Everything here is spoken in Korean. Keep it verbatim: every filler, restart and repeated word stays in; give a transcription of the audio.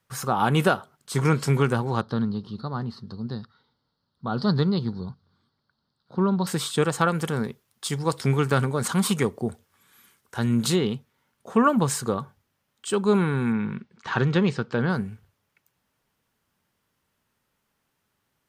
보스가 아니다. 지구는 둥글다 하고 갔다는 얘기가 많이 있습니다. 근데 말도 안 되는 얘기고요. 콜럼버스 시절에 사람들은 지구가 둥글다는 건 상식이었고 단지 콜럼버스가 조금 다른 점이 있었다면